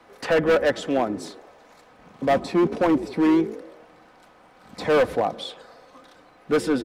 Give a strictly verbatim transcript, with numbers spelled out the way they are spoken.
Tegra X ones, about two point three teraflops. This is